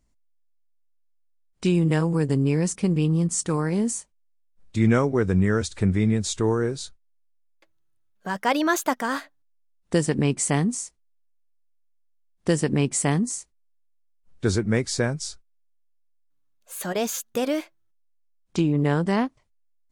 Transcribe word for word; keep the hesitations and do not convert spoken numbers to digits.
Do you know where the nearest convenience store is? Do you know where the nearest convenience store is? わかりましたか? Does it make sense? Does it make sense? Does it make sense? それ知ってる? Do you know that?